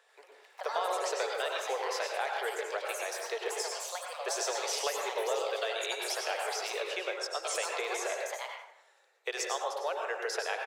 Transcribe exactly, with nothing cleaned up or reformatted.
The model is about ninety-four percent accurate in recognizing digits. This is only slightly below the ninety-eight percent accuracy of humans on the same dataset. It is almost one hundred percent accurate